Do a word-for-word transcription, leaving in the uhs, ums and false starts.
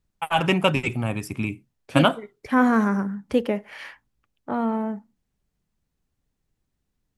चार दिन का देखना है बेसिकली, है ठीक ना? है। हाँ हाँ हाँ हाँ ठीक है। आ,